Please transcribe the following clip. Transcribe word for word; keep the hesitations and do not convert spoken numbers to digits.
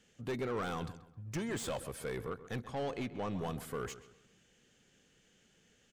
digging around, do yourself a favor and call eight one one first.